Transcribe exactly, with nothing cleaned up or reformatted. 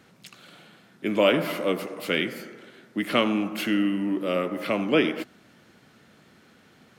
In life of faith, we come to uh, we come late.